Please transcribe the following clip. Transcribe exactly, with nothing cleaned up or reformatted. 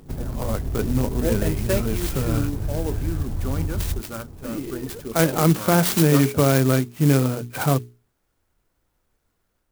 Alright, but not really. Well, thank you, know, if, you to uh, all of you who joined us, because that uh, brings to a I, I'm fascinated by, like, you know, how